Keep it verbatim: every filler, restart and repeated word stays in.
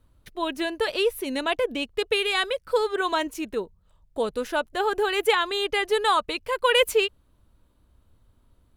শেষ পর্যন্ত এই সিনেমাটা দেখতে পেরে আমি খুব রোমাঞ্চিত! কত সপ্তাহ ধরে যে আমি এটার জন্য অপেক্ষা করেছি!